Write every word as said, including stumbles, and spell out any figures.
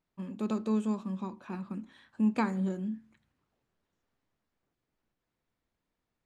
嗯，都都都说很好看，很很感人。